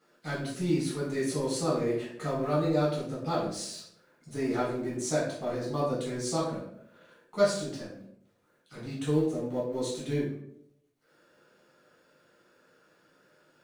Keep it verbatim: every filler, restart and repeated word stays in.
And these, when they saw Surrey come running out of the palace, they having been sent by his mother to his succour, questioned him, and he told them what was to do.